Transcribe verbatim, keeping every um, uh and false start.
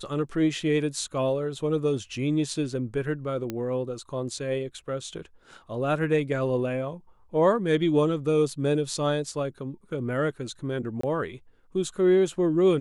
unappreciated scholars, one of those geniuses embittered by the world, as Conseil expressed it, a latter-day Galileo, or maybe one of those men of science like America's Commander Maury, whose careers were ruined